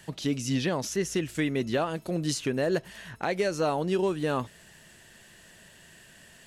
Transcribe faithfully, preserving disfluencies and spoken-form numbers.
qui exigeait un cessez-le-feu immédiat, inconditionnel à Gaza. On y revient.